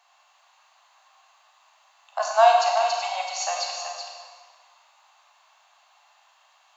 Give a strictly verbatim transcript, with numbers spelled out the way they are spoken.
а знаете кто тебе не писатель?